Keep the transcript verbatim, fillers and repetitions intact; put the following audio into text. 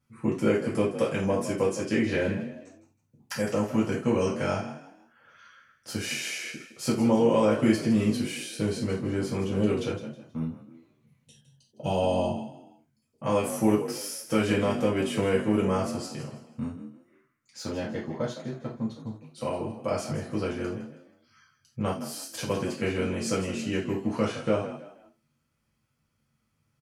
Furt jako ta, ta emancipace těch žen je tam furt jako velká, což se pomalu ale jako jistě mění, což si myslím, jako, že je samozřejmě dobře. Hmm. A, ale furt ta žena tam většinou je jako v domácnosti. No. Hmm. Jsou nějaké kuchařky v Japonsku? Co, pár jsem jako zažil. Nad třeba teďka, že nejslavnější jako kuchařka